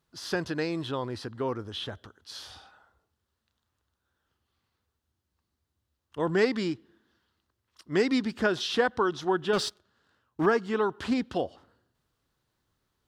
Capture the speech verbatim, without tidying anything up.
sent an angel and he said, go to the shepherds. Or maybe, maybe because shepherds were just regular people.